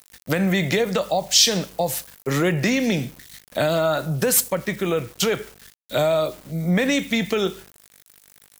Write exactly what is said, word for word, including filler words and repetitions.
when we gave the option of redeeming uh, this particular trip, uh, many people